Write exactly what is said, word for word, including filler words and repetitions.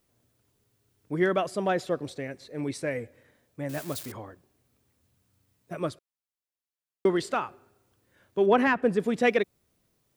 We hear about somebody's circumstance and we say, man, that must be hard. That must be where we stop. But what happens if we take it